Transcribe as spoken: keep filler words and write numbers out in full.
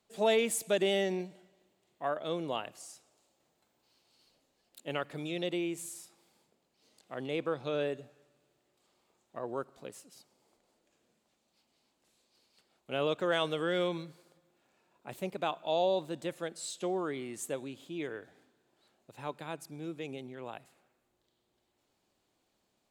place, but in our own lives, in our communities, our neighborhood, our workplaces. When I look around the room, I think about all the different stories that we hear of how God's moving in your life.